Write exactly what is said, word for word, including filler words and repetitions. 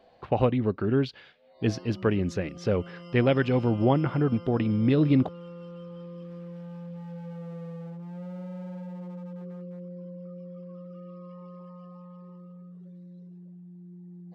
quality recruiters is, is pretty insane. So they leverage over one hundred forty million